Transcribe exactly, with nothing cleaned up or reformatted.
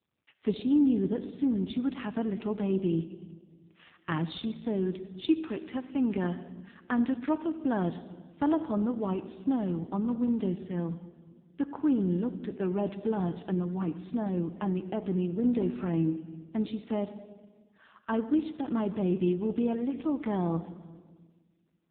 for she knew that soon she would have a little baby. As she sewed, she pricked her finger, and a drop of blood fell upon the white snow on the window-sill. The Queen looked at the red blood and the white snow and the ebony window frame, and she said, "I wish that my baby will be a little girl."